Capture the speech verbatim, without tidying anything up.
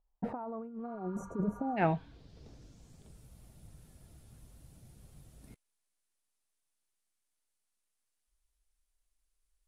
the following lines to the file.